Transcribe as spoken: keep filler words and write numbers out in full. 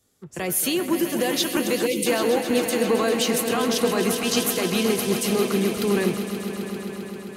Россия будет и дальше продвигать диалог нефтедобывающих стран, чтобы обеспечить стабильность нефтяной конъюнктуры.